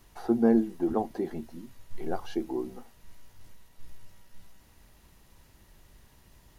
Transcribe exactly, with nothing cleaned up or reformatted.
Femelle de l'Antéridie est l'archégone.